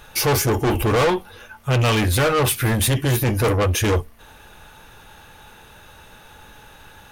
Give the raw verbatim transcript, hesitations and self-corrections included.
sociocultural analitzant els principis d'intervenció.